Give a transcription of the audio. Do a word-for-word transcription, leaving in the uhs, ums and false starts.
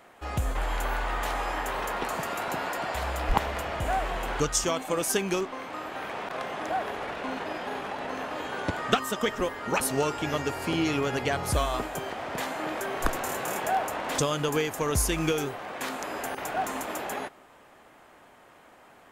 Good shot for a single. That's a quick throw. Russ working on the field where the gaps are. Turned away for a single.